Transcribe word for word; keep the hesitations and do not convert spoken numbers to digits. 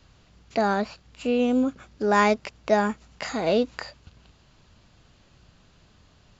Does Jim like the cake?